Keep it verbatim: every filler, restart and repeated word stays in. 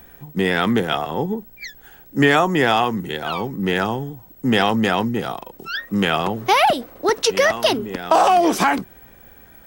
Meow meow. Meow meow meow meow. Meow meow meow. Meow. Hey, what you meow, cooking? Meow, oh, thank